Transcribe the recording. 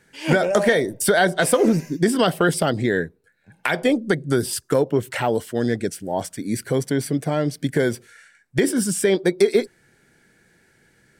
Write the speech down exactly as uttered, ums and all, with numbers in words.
Now, okay, so as, as someone who's, this is my first time here, I think like the scope of California gets lost to East Coasters sometimes because this is the same, like it, it